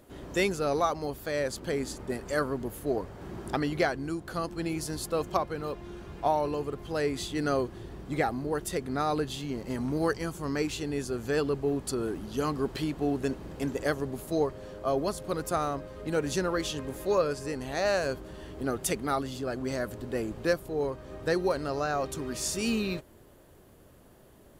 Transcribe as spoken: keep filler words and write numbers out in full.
Things are a lot more fast-paced than ever before. I mean, you got new companies and stuff popping up all over the place. You know, you got more technology and more information is available to younger people than in the ever before. Uh, once upon a time, you know, the generations before us didn't have, you know, technology like we have today. Therefore, they wasn't allowed to receive